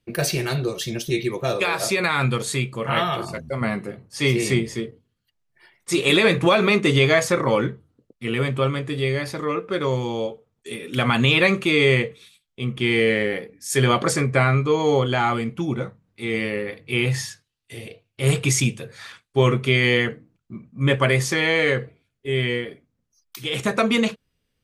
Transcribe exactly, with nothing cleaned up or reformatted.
casi en Andor, si no estoy equivocado, Casi ¿verdad? en Andor, sí, correcto, Ah, exactamente. Sí, sí, sí. sí. Sí, él eventualmente llega a ese rol, él eventualmente llega a ese rol, pero eh, la manera en que, en que se le va presentando la aventura eh, es, eh, es exquisita, porque me parece eh, que está tan bien